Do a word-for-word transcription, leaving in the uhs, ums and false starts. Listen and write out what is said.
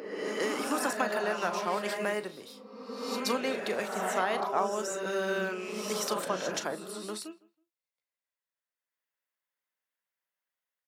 Ich muss auf meinen Kalender schauen, ich melde mich. So nehmt ihr euch die Zeit raus, äh, nicht sofort entscheiden zu müssen.